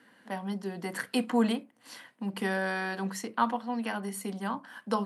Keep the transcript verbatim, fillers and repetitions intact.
permet de d'être épaulé. Donc heu, donc c'est important de garder ces liens. Dans